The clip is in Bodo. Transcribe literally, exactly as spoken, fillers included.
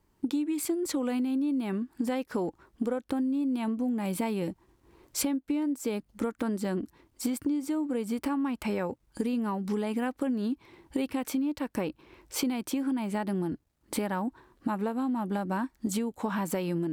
गिबिसिन सौलायनायनि नेम, जायखौ ब्रटननि नेम बुंनाय जायो, चेम्पियन जैक ब्रटनजों जिस्निजौ ब्रैजिथाम मायथाइयाव रिंआव बुलायग्राफोरनि रैखाथिनि थाखाय सिनायथि होनाय जादोंमोन, जेराव माब्लाबा माब्लाबा जिउ खहा जायोमोन।